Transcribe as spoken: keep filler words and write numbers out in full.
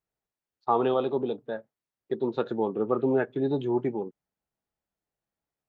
सामने वाले को भी लगता है कि तुम सच बोल रहे हो, पर तुम एक्चुअली तो झूठ ही बोल